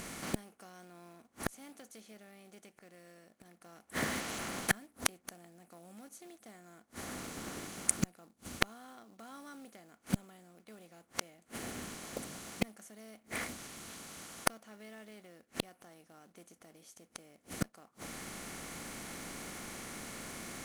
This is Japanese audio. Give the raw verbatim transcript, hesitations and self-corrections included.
なんかあの千と千尋に出てくるなんかなんて言ったらいいの、なんかお餅みたいな、なんかバーバーワンみたいな名前の料理があって、なんかそれが食べられる屋台が出てたりしてて、なんか